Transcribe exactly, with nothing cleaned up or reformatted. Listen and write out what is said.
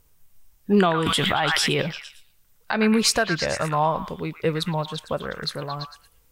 knowledge of I Q. I mean, we studied it a lot, but we it was more just whether it was reliable.